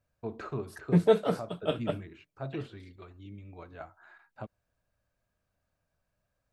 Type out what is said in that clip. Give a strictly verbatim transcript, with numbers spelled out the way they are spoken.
有特特它本地的美食，它就是一个移民国家。